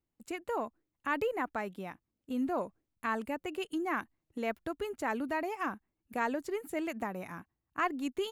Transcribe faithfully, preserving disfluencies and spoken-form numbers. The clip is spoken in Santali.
ᱪᱮᱫ ᱫᱚ ᱟᱹᱰᱤ ᱱᱟᱯᱟᱭ ᱜᱮᱭᱟ ᱾ ᱤᱧ ᱫᱚ ᱟᱞᱜᱟ ᱛᱮᱜᱮ ᱤᱧᱟᱹᱜ ᱞᱮᱯᱴᱚᱯ ᱤᱧ ᱪᱟᱹᱞᱩ ᱫᱟᱲᱮᱭᱟᱜᱼᱟ, ᱜᱟᱞᱚᱪ ᱨᱮᱧ ᱥᱮᱞᱮᱫ ᱫᱟᱲᱮᱭᱟᱜᱼᱟ ᱟᱨ ᱜᱤᱛᱤᱡ